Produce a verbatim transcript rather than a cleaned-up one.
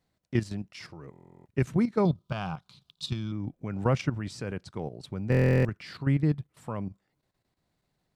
isn't true. If we go back to when Russia reset its goals, when they retreated from